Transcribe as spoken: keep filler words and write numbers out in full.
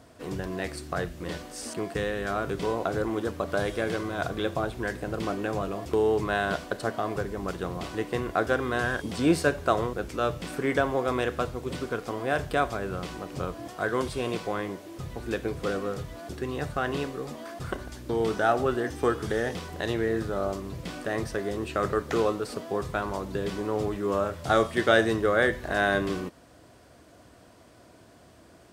In the next five minutes. क्योंकि यार देखो, अगर मुझे पता है कि अगर मैं अगले पाँच मिनट के अंदर मरने वाला हूँ तो मैं अच्छा काम करके मर जाऊँगा, लेकिन अगर मैं जी सकता हूँ, मतलब फ्रीडम होगा मेरे पास, मैं कुछ भी करता हूँ, यार क्या फ़ायदा। मतलब I don't see any point of living forever. दुनिया फ़ानी है bro. So that was it for today. Anyways, um, thanks again. Shout out to all the support fam out there. You know who you are. I hope you guys enjoy it, and